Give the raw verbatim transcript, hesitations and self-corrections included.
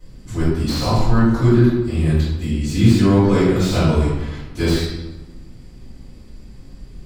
With the software included and the Z zero blade assembly, this